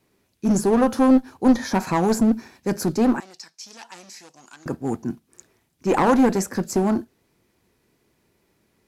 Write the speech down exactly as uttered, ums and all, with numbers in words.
In Solothurn und Schaffhausen wird zudem eine taktile Einführung angeboten. Die Audiodeskription